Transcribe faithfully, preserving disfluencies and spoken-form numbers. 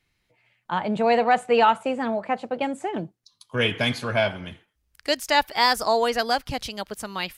Uh, enjoy the rest of the off season, and we'll catch up again soon. Great. Thanks for having me. Good stuff as always. I love catching up with some of my